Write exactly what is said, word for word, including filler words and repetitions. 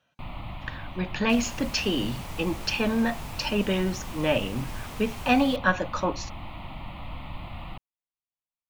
Replace the T in Tim Tebow's name with any other consonant.